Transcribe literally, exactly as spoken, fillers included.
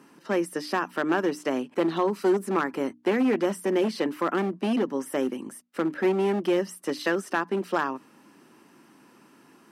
Place to shop for Mother's Day, then Whole Foods Market. They're your destination for unbeatable savings, from premium gifts to show-stopping flowers.